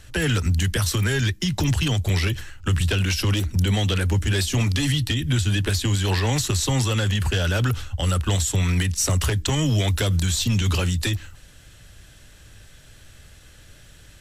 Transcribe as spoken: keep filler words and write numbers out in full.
Appel du personnel, y compris en congé. L'hôpital de Cholet demande à la population d'éviter de se déplacer aux urgences sans un avis préalable, en appelant son médecin traitant ou en cas de signe de gravité.